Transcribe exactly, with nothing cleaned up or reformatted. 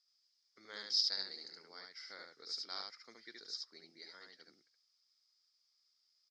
A man standing in a white shirt with a large computer screen behind him.